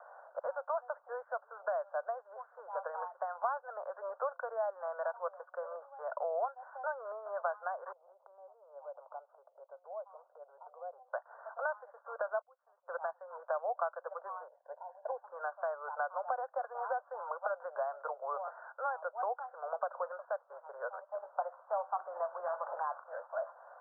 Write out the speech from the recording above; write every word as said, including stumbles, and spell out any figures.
Это то, что все еще обсуждается. Одна из вещей, которые мы считаем важными, это не только реальная миротворческая миссия ООН, но не менее важна и разделительная линия в этом конфликте. Это то, о чем следует договориться. У нас существует озабоченность в отношении того, как это будет действовать. Русские настаивают на одном порядке организации, мы продвигаем другую. Но это то, к чему мы подходим со всей серьезностью.